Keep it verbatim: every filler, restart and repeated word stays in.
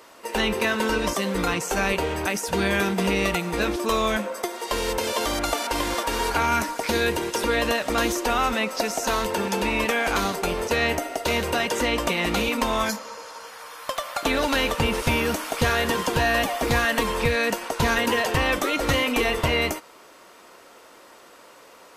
Think I'm losing my sight, I swear I'm hitting the floor. I could swear that my stomach just sunk a meter. I'll be dead if I take any more. You make me feel kinda bad, kinda good, kinda everything, yet it